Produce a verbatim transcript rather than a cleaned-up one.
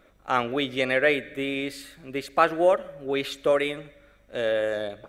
and we generate this, this password, we store it uh,